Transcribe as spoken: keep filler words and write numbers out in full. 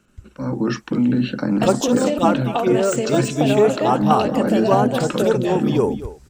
war ursprünglich eine